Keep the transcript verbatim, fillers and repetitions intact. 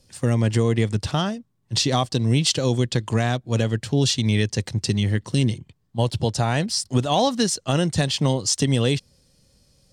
for a majority of the time, and she often reached over to grab whatever tool she needed to continue her cleaning multiple times. With all of this unintentional stimulation,